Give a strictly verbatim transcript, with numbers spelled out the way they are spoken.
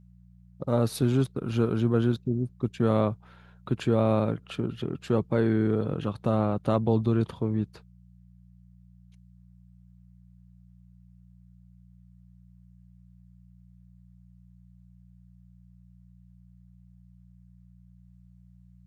Ah, c'est juste, je- j'imagine c'est juste que tu as, que tu as, tu, tu, tu as pas eu, euh, genre, t'as, t'as abandonné trop vite.